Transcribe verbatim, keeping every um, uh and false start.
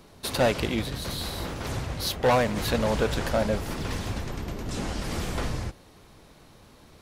Let's take it uses splines in order to kind of